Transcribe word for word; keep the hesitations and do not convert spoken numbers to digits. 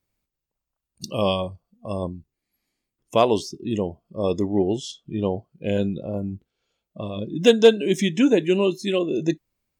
uh, um, follows, you know, uh, the rules, you know, and and uh, then then if you do that, you'll notice, you know, the, the